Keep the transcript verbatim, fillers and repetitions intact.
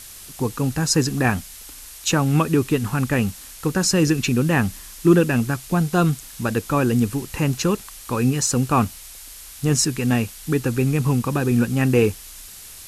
của công tác xây dựng Đảng. Trong mọi điều kiện hoàn cảnh, công tác xây dựng chỉnh đốn Đảng luôn được Đảng ta quan tâm và được coi là nhiệm vụ then chốt có ý nghĩa sống còn. Nhân sự kiện này, biên tập viên Nghiêm Hùng có bài bình luận nhan đề